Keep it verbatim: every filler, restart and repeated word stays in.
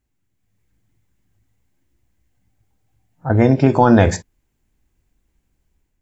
Again click on next.